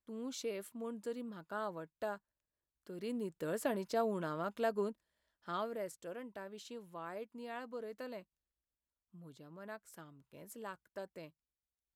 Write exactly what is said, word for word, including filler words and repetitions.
तूं शेफ म्हूण जरी म्हाका आवडटा, तरी नितळसाणीच्या उणावाक लागून हांव रॅस्टॉरंटाविशीं वायट नियाळ बरयतलें. म्हज्या मनाक सामकेंच लागता तें.